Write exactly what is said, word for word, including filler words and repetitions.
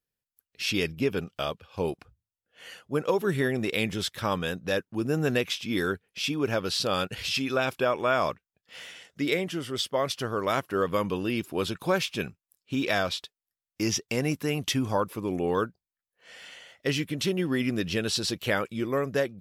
She had given up hope. When overhearing the angel's comment that within the next year she would have a son, she laughed out loud. The angel's response to her laughter of unbelief was a question. He asked, "Is anything too hard for the Lord?" As you continue reading the Genesis account, you learn that